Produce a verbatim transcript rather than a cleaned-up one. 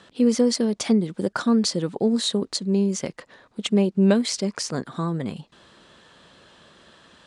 He was also attended with a concert of all sorts of music, which made most excellent harmony.